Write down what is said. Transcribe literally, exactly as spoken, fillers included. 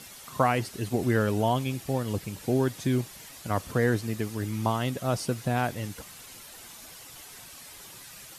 Christ is what we are longing for and looking forward to, and our prayers need to remind us of that and